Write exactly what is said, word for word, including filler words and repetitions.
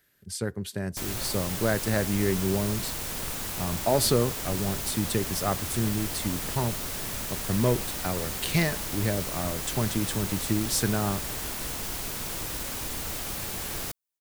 and circumstances. So I'm glad to have you here in New Orleans. Um, also, I want to take this opportunity to pump or promote our camp. We have our twenty twenty-two Sanaa